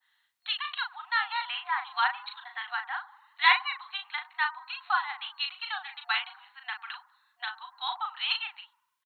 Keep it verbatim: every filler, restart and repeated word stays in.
టికెట్లు ఉన్నాయా లేదా అని వాదించుకున్న తర్వాత రైల్వే బుకింగ్ క్లర్క్ నా బుకింగ్ ఫారాన్ని కిటికీలో నుండి బయటకు విసిరినప్పుడు నాకు కోపం రేగేది.